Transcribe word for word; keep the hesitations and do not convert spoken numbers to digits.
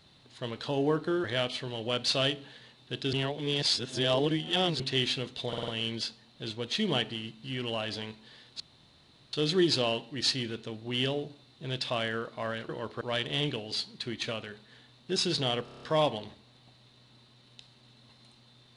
from a coworker, perhaps from a website that doesn't mean the presentation of planes is what you might be utilizing. So as a result, we see that the wheel and the tire are at or right angles to each other. This is not a problem.